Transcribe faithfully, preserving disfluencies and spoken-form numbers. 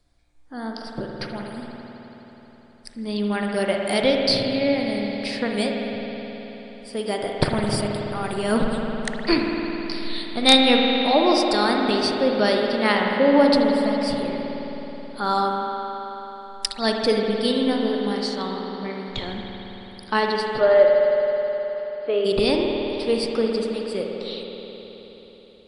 Uh, let's put twenty. And then you want to go to edit here and then trim it. So you got that twenty second audio. And then you're almost done basically, but you can add a whole bunch of effects here. Um, like to the beginning of the, my song, ringtone, I just put fade in, which basically just makes it